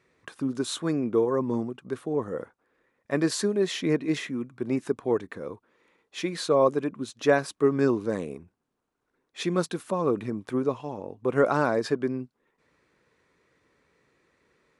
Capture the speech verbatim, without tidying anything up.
through the swing door a moment before her, and as soon as she had issued beneath the portico, she saw that it was Jasper Milvain. She must have followed him through the hall, but her eyes had been